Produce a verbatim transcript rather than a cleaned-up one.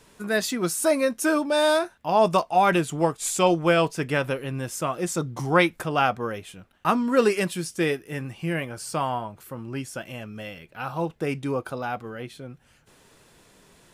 that she was singing too, man. All the artists worked so well together in this song. It's a great collaboration. I'm really interested in hearing a song from Lisa and Meg. I hope they do a collaboration.